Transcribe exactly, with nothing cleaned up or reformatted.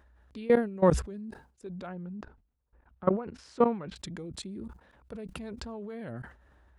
"Dear Northwind," said Diamond, "I want so much to go to you, but I can't tell where."